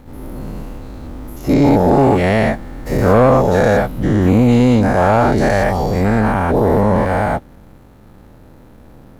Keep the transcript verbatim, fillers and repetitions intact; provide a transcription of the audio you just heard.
ที่ผู้แย่เธอแบบนี้นะแย่ของหน้า